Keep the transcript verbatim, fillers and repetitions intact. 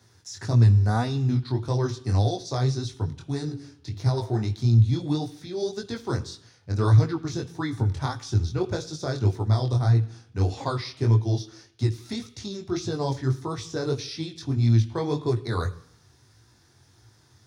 It's come in nine neutral colors in all sizes from twin to California King. You will feel the difference. And they're one hundred percent free from toxins, no pesticides, no formaldehyde, no harsh chemicals. Get fifteen percent off your first set of sheets when you use promo code ERIC.